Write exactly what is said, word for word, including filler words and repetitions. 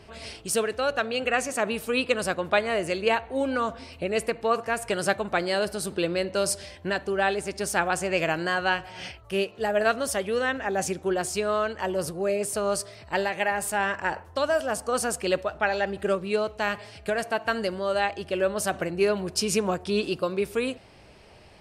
Y sobre todo también gracias a Be Free, que nos acompaña desde el día uno en este podcast, que nos ha acompañado estos suplementos naturales hechos a base de granada, que la verdad nos ayudan a la circulación, a los huesos, a la grasa, a todas las cosas que le, para la microbiota, que ahora está tan de moda y que lo hemos aprendido muchísimo aquí y con Be Free.